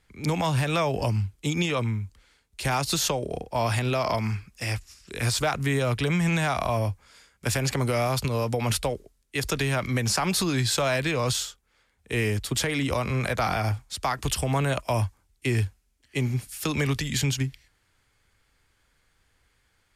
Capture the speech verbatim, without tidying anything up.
nummeret handler jo om, egentlig om kærestesorg, og handler om at have svært ved at glemme hende her, og hvad fanden skal man gøre, og sådan noget, hvor man står efter det her. Men samtidig så er det også øh, totalt i ånden, at der er spark på trommerne, og øh, en fed melodi, synes vi.